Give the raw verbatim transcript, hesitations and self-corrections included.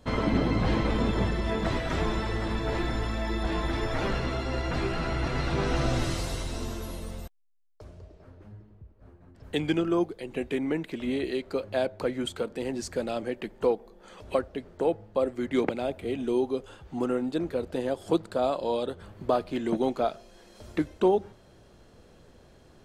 इन दिनों लोग एंटरटेनमेंट के लिए एक ऐप का यूज़ करते हैं जिसका नाम है टिकटॉक, और टिकटॉक पर वीडियो बना के लोग मनोरंजन करते हैं खुद का और बाकी लोगों का। टिकटॉक